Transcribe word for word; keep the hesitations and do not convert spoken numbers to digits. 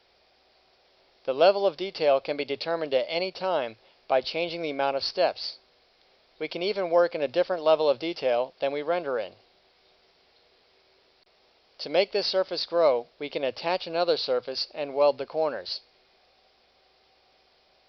The level of detail can be determined at any time by changing the amount of steps. We can even work in a different level of detail than we render in. To make this surface grow, we can attach another surface and weld the corners.